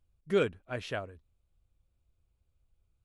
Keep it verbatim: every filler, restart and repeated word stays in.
"Good," I shouted.